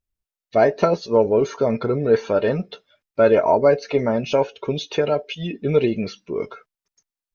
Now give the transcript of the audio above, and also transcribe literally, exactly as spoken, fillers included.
Weiters war Wolfgang Grimm Referent bei der Arbeitsgemeinschaft Kunsttherapie in Regensburg.